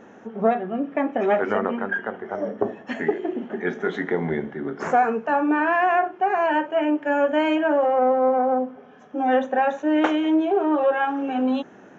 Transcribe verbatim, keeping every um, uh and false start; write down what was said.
Bueno, no me canta la No, no, cante, cante, cante. Sí, esto sí que es muy antiguo. Santa Marta ten caldeiro, Nuestra Señora un menino.